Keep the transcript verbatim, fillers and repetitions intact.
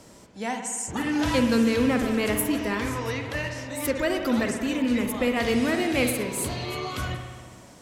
Yes. En donde una primera cita se puede convertir en una espera de nueve meses.